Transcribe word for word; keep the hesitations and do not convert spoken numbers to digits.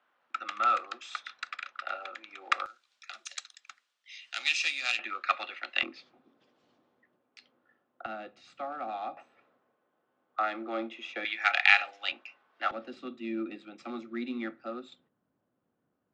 the most of your content. I'm going to show you how to do a couple different things. Uh, to start off, I'm going to show you how to add a link. Now what this will do is when someone's reading your post,